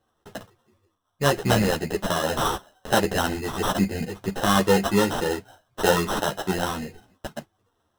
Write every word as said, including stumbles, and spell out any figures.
Like many other guitarists, Pagadani is a student of guitar virtuoso Joe Satriani.